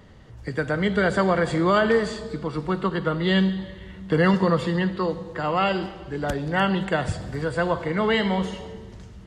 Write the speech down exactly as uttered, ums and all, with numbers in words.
El tratamiento de las aguas residuales y por supuesto que también tener un conocimiento cabal de las dinámicas de esas aguas que no vemos,